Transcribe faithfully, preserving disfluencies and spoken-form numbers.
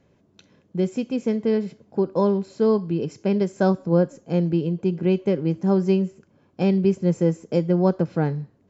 the city centre could also be expanded southwards and be integrated with housings and businesses at the waterfront